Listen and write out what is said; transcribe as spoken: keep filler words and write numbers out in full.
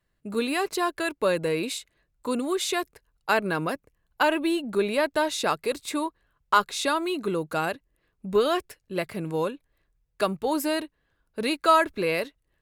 غُلیا چاکر پٲدٲیش کُنوُہ شیتھ ارنمتھ عربی غُلیا شاکر چھُ اَکھ شامی گلوکار، بٲتھ لیکھن وول، کمپوزر، ریکارڈ پلیئر۔